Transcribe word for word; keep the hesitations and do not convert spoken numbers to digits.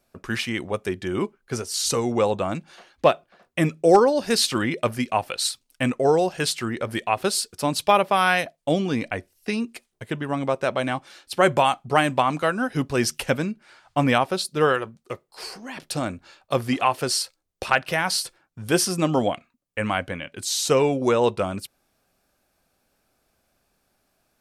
appreciate what they do because it's so well done. But an oral history of The Office, an oral history of The Office. It's on Spotify only, I think. I could be wrong about that by now. It's by Bo- Brian Baumgartner, who plays Kevin on The Office. There are a, a crap ton of The Office podcasts. This is number one, in my opinion. It's so well done. It's